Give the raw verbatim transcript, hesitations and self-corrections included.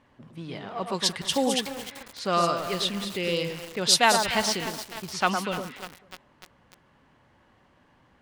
Vi er opvokset katolsk, så jeg synes, det, det var svært at passe i et samfund,